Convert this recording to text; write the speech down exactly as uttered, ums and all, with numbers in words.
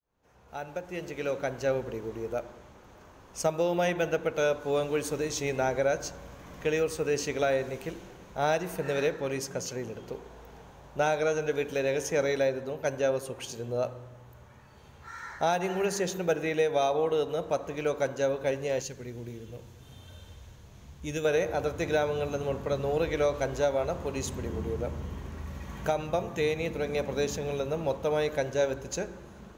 അൻപത്തിയഞ്ച് കിലോ കഞ്ചാവ് പിടികൂടിയത്. സംഭവവുമായി ബന്ധപ്പെട്ട് പൂവൻകുഴി സ്വദേശി നാഗരാജ്, കിളിയൂർ സ്വദേശികളായ നിഖിൽ, ആരിഫ് എന്നിവരെ പോലീസ് കസ്റ്റഡിയിലെടുത്തു. നാഗരാജൻ്റെ വീട്ടിലെ രഹസ്യ അറയിലായിരുന്നു കഞ്ചാവ് സൂക്ഷിച്ചിരുന്നത്. ആര്യങ്കുഴി സ്റ്റേഷൻ പരിധിയിലെ വാവോട് നിന്ന് പത്ത് കിലോ കഞ്ചാവ് കഴിഞ്ഞയാഴ്ച പിടികൂടിയിരുന്നു. ഇതുവരെ അതിർത്തി ഗ്രാമങ്ങളിൽ നിന്നും ഉൾപ്പെടെ നൂറ് കിലോ കഞ്ചാവാണ് പോലീസ് പിടികൂടിയത്. കമ്പം, തേനി തുടങ്ങിയ പ്രദേശങ്ങളിൽ നിന്നും മൊത്തമായി കഞ്ചാവ് എത്തിച്ച്